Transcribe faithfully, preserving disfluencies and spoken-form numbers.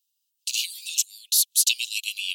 Did hearing those words stimulate any